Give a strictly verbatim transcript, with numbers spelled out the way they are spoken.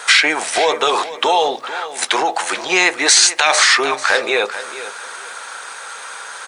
в водах дол, вдруг в небе ставшую комет.